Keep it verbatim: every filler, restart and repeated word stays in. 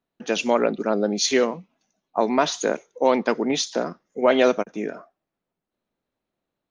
es moren durant la missió, el màster o antagonista guanya la partida.